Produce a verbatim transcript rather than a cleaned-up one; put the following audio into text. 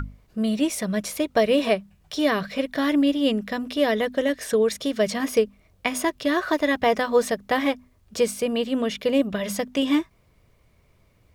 मेरी समझ से परे है कि आख़िरकार मेरी इनकम के अलग अलग सोर्स की वजह से ऐसा क्या खतरा पैदा हो सकता है जिससे मेरी मुश्किलें बढ़ सकती हैं।